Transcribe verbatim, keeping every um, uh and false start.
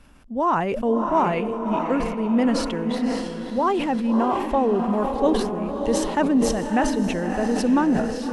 Why, oh why, ye earthly ministers, why have ye not followed more closely this heaven-sent messenger that is among us?